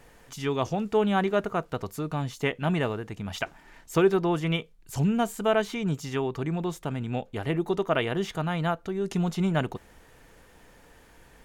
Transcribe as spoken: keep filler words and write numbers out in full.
日常が本当にありがたかったと痛感して涙が出てきました。それと同時にそんな素晴らしい日常を取り戻すためにもやれることからやるしかないなという気持ちになること。